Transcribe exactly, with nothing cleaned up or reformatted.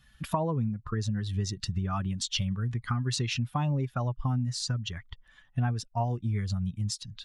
Following the prisoner's visit to the audience chamber, the conversation finally fell upon this subject, and I was all ears on the instant.